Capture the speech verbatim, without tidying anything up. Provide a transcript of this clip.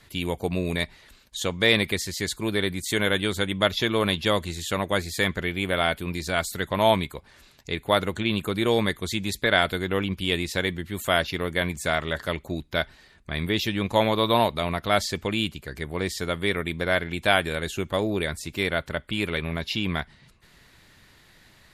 comune. So bene che se si esclude l'edizione radiosa di Barcellona i giochi si sono quasi sempre rivelati un disastro economico e il quadro clinico di Roma è così disperato che le Olimpiadi sarebbe più facile organizzarle a Calcutta. Ma invece di un comodo no da una classe politica che volesse davvero liberare l'Italia dalle sue paure anziché rattrappirla in una cima